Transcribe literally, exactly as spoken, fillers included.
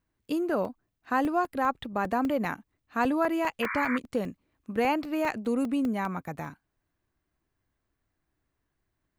ᱤᱧ ᱫᱚ ᱦᱟᱞᱣᱟ ᱠᱨᱟᱯᱷᱴ ᱵᱟᱫᱟᱢ ᱨᱮᱱᱟᱜ ᱦᱟᱞᱩᱣᱟ ᱨᱮᱭᱟᱜ ᱮᱴᱟᱜ ᱢᱤᱫᱴᱟᱝ ᱵᱨᱟᱱᱰ ᱨᱮᱭᱟᱜ ᱫᱩᱨᱤᱵᱤᱧ ᱧᱟᱢ ᱟᱠᱟᱫᱟ ᱾